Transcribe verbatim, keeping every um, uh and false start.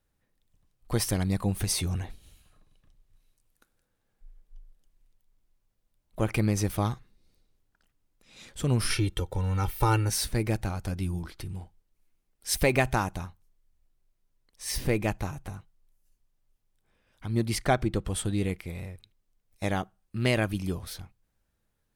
Questa è la mia confessione. Qualche mese fa sono uscito con una fan sfegatata di Ultimo. Sfegatata. Sfegatata. A mio discapito posso dire che era meravigliosa.